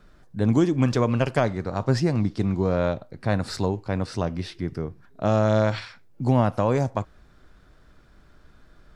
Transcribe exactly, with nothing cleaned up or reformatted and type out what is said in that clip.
Dan gue mencoba menerka gitu, apa sih yang bikin gue kind of slow, kind of sluggish gitu. Uh, gue gak tahu ya apa